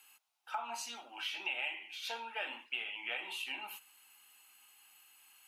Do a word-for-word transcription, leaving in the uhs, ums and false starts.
康熙五十年升任典元巡抚。